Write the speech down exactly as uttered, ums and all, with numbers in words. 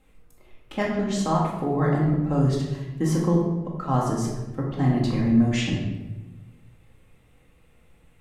Kepler sought for and proposed physical causes for planetary motion.